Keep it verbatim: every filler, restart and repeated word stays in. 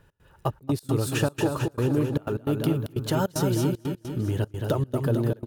अपनी सुरक्षा को खतरे में डालने के विचार से ही मेरा दम निकलने लगा।